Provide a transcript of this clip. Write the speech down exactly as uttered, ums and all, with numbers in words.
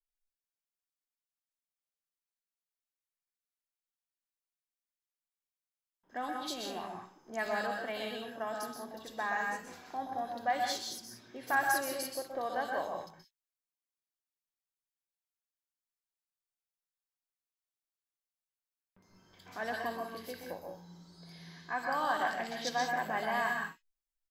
Prontinho, ó. E agora eu prendo no próximo ponto de base com ponto baixíssimo. E faço isso por toda a volta. Olha como que ficou. Agora, a gente vai trabalhar